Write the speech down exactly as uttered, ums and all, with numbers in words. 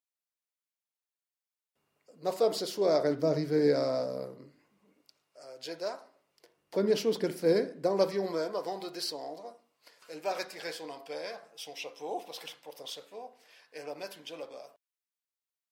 Ma femme, ce soir, elle va arriver à, à Jeddah. Première chose qu'elle fait, dans l'avion même, avant de descendre, elle va retirer son ampère, son chapeau, parce qu'elle porte un chapeau, et elle va mettre une djellaba.